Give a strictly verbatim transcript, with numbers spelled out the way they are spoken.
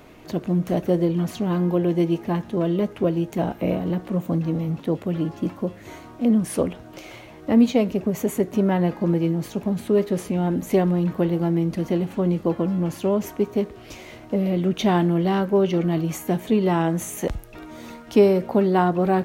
La puntata del nostro angolo dedicato all'attualità e all'approfondimento politico e non solo. Amici, anche questa settimana, come di nostro consueto, siamo in collegamento telefonico con il nostro ospite, eh, Luciano Lago, giornalista freelance che collabora